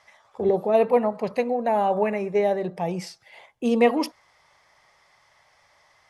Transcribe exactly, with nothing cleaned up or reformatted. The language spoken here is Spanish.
Con lo cual, bueno, pues tengo una buena idea del país. Y me gus